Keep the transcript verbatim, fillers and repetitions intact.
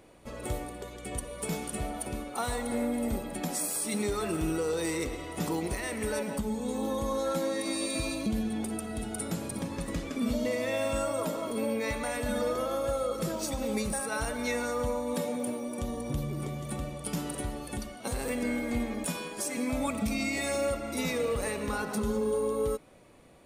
Anh xin hứa lời cùng em lần cuối, nếu ngày mai lỡ chúng mình xa nhau, anh xin muôn kiếp yêu em mà thôi.